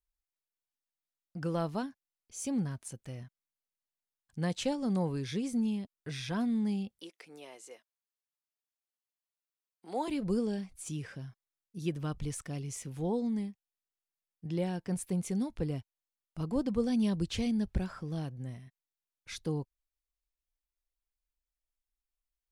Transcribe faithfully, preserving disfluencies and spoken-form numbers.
Глава семнадцатая. Начало новой жизни Жанны и князя. Море было тихо, едва плескались волны. Для Константинополя погода была необычайно прохладная, что